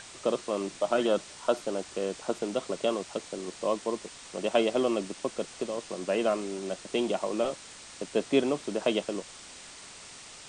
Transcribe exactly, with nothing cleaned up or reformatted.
تفكر اصلا في حاجه تحسنك، تحسن دخلك يعني وتحسن مستواك برضه. ما دي حاجه حلوه انك بتفكر في كده اصلا، بعيد عن انك هتنجح او لا، التفكير نفسه دي حاجه حلوه.